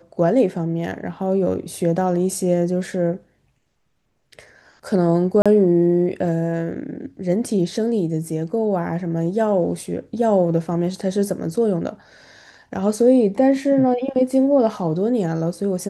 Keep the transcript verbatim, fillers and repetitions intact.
管理方面，然后有学到了一些就是可能关于呃人体生理的结构啊，什么药物学药物的方面是它是怎么作用的。然后所以但是呢，因为经过了好多年了，所以我现